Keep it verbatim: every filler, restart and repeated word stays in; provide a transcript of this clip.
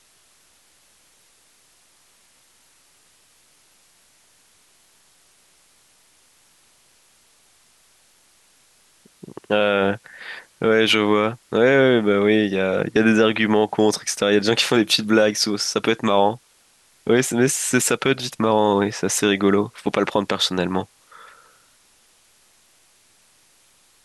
Euh, ouais, je vois. Ouais, ouais, bah oui, il y a, il y a des arguments contre, et cetera. Il y a des gens qui font des petites blagues, ça, ça peut être marrant. Oui, c'est- mais c'est- ça peut être vite marrant, oui, c'est assez rigolo. Faut pas le prendre personnellement.